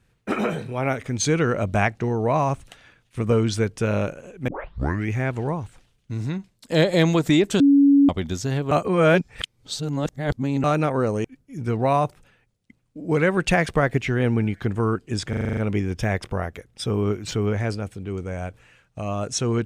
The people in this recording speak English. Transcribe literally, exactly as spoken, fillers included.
why not consider a backdoor Roth for those that uh, maybe have a Roth? Mm-hmm. And, and with the interest, does it have a? Uh, well, I mean, uh, not really. The Roth, whatever tax bracket you're in when you convert, is going to be the tax bracket. So, so it has nothing to do with that. Uh, so it.